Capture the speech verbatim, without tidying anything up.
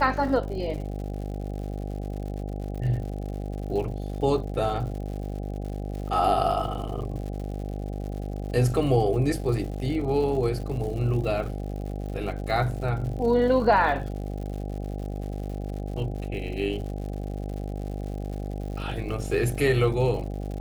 casas lo tienen? Por J. Ah, ¿es como un dispositivo o es como un lugar de la casa? Un lugar. Ok. Ay, no sé, es que luego